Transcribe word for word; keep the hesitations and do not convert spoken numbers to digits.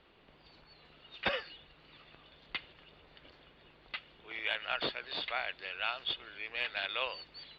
We are not satisfied that Ram should remain alone.